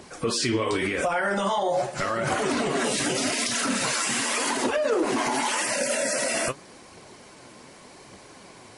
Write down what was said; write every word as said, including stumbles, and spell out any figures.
Let's see what we get. Fire in the hole. All right. Woo!